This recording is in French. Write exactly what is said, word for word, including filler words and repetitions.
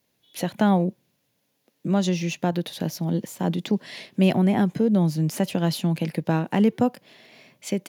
Certains ou moi je juge pas de toute façon l ça du tout, mais on est un peu dans une saturation quelque part. À l'époque, c'était